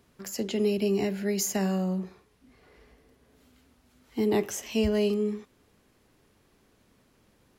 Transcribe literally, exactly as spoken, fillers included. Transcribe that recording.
Oxygenating every cell and exhaling